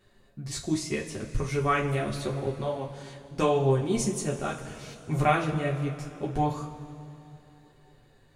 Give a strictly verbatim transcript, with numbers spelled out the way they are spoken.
Дискусія – це проживання ось цього одного довгого місяця, так? Враження від обох